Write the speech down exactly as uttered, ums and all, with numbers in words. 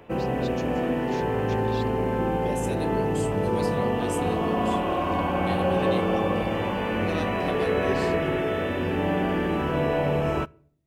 Bizim için çok farklı düşünmüşler işte. Beslenemiyoruz. Mesela beslenemiyoruz. Yani medeni hakkı bu kadar temel bir